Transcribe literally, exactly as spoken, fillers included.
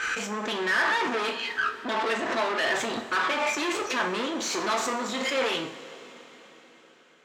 Não tem nada a ver uma coisa com a outra. Assim, até fisicamente nós somos diferentes.